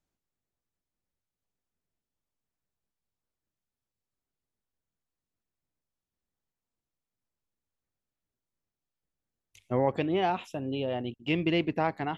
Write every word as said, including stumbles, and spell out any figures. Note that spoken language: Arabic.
هو كان ايه احسن ليه؟ يعني الجيم بلاي بتاعها كان